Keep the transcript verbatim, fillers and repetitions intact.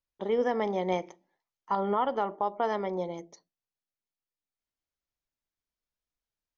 Riu de Manyanet, al nord del poble de Manyanet.